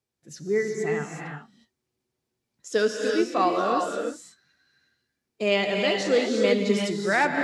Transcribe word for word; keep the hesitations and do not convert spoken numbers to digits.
this weird sound. So Scooby follows, and eventually he manages to grab